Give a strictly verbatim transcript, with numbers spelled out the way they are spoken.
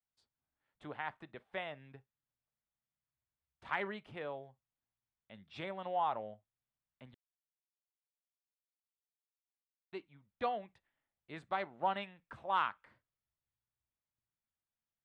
to have to defend Tyreek Hill and Jalen Waddle, and that you don't is by running clock.